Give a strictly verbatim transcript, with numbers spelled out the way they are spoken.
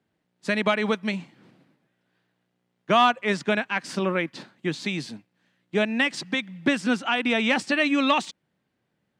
Is anybody with me? God is going to accelerate your season. Your next big business idea. Yesterday you lost